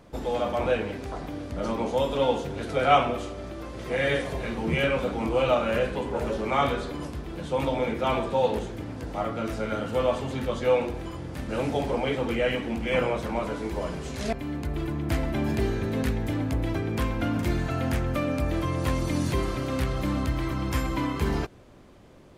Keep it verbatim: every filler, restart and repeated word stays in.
Toda la pandemia, pero nosotros esperamos que el gobierno se conduela de estos profesionales, que son dominicanos todos, para que se les resuelva su situación de un compromiso que ya ellos cumplieron hace más de cinco años.